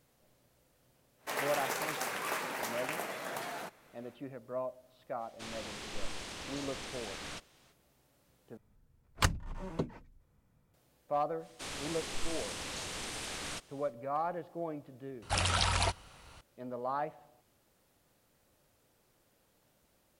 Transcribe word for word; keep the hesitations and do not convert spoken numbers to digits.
Lord, I thank you for Megan and that you have brought Scott and Megan together. We look forward to Father, we look forward to what God is going to do in the life